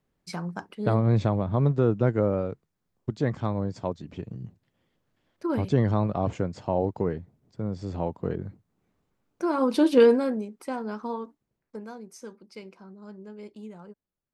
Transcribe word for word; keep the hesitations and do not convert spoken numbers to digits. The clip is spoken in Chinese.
相反，就是两人相反，他们的那个不健康的东西超级便宜，然后对健康的 option 超贵，真的是超贵的。对啊，我就觉得那你这样，然后等到你吃的不健康，然后你那边医疗又